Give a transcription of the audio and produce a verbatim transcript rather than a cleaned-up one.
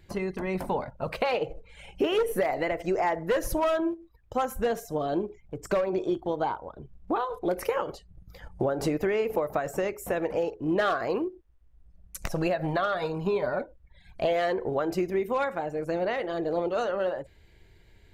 two, three, four. Okay, he said that if you add this one plus this one, it's going to equal that one. Well, let's count. One, two, three, four, five, six, seven, eight, nine. So we have nine here. And one, two, three, four, five, six, seven, eight, nine, ten, eleven, twelve.